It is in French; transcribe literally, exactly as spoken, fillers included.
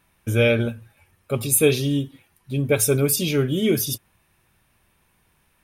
elle, quand il s'agit d'une personne aussi jolie, aussi